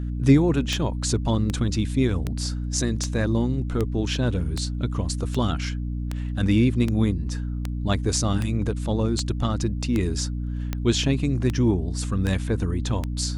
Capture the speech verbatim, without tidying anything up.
The ordered shocks upon twenty fields sent their long purple shadows across the flush, and the evening wind, like the sighing that follows departed tears, was shaking the jewels from their feathery tops.